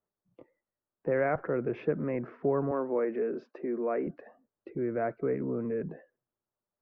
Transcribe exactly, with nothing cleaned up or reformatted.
Thereafter, the ship made four more voyages to Leyte to evacuate wounded.